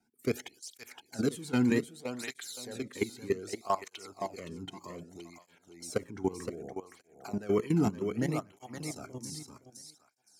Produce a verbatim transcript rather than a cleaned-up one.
fifties. And this was only six, six, eight years after the end of the Second World War. And there were in London many, many sites